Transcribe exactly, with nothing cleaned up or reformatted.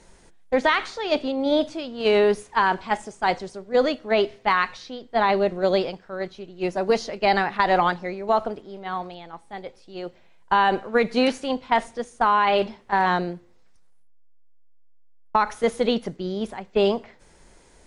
There's actually, if you need to use um, pesticides, there's a really great fact sheet that I would really encourage you to use. I wish, again, I had it on here. You're welcome to email me and I'll send it to you. Um, reducing pesticide um, toxicity to bees, I think.